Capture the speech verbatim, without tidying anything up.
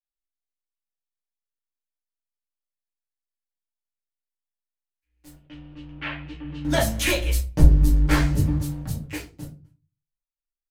Let's kick it.